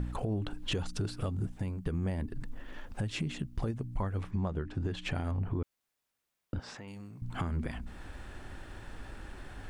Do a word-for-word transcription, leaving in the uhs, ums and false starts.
cold justice of the thing demanded that she should play the part of mother to this child who had the same convent.